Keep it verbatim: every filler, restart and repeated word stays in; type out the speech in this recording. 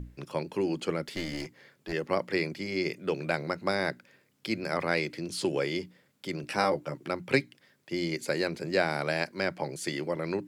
ของครูชลธีโดยเฉพาะเพลงที่โด่งดังมากๆกินอะไรถึงสวยกินข้าวกับน้ำพริกที่สายันสัญญาและแม่ผ่องศรีวรนุช